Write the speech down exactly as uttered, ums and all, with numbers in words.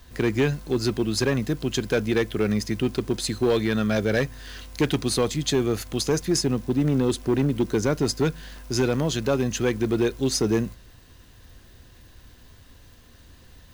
кръга от заподозрените, подчерта директора на Института по психология на МВР, като посочи, че в последствие са необходими неоспорими доказателства, за да може даден човек да бъде осъден